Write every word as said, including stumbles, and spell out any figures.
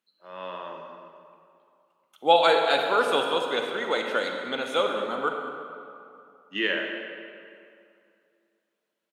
Um, well, I, at first it was supposed to be a three-way trade with Minnesota, remember? Yeah.